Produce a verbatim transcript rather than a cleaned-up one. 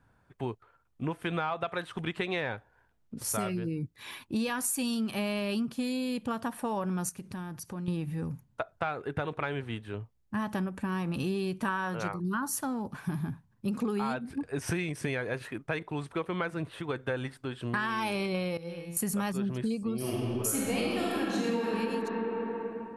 Tipo, no final dá pra descobrir quem é, sabe? Sei. E assim, é, em que plataformas que tá disponível? Tá, tá, ele tá no Prime Video. Ah, tá no Prime. E tá de É. graça ou Ah, incluído? sim, sim, acho que tá incluso, porque é o filme mais antigo, é dali de Ah, dois mil e é. Esses quatro, mais antigos. dois mil e cinco, por Se bem que aí. outro dia eu olhei.